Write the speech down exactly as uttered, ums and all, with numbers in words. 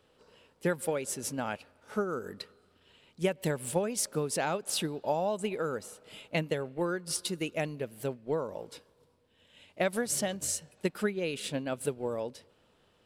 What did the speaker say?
Their voice is not heard, yet their voice goes out through all the earth, and their words to the end of the world. Ever since the creation of the world,